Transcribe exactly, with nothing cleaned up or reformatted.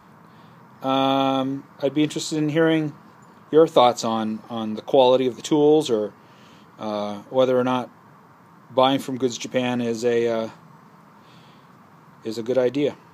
Um, I'd be interested in hearing your thoughts on, on the quality of the tools, or uh, whether or not buying from Goods Japan is a uh, is a good idea.